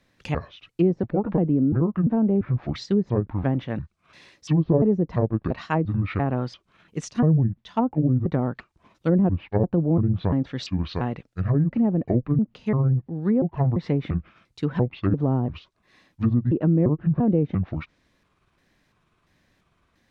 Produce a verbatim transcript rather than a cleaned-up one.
Cast is supported by the American Foundation for Suicide Prevention. Suicide is a topic that hides in the shadows. It's time we talk away the dark, learn how to spot the warning signs for suicide, and how you can have an open, caring, real conversation to help save lives. Visit the American Foundation for